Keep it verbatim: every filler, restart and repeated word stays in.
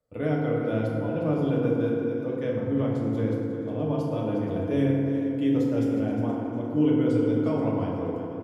reagoida, ja sitten mä olin vaan silleen, että, että, että okei, mä hyväksyn sen, että mä vastaan ja silleen, että kiitos tästä näin. Mä, mä kuulin myös, että kauramaitoa